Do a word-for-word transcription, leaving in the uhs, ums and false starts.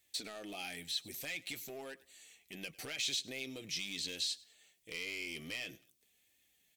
in our lives. We thank you for it in the precious name of Jesus. Amen.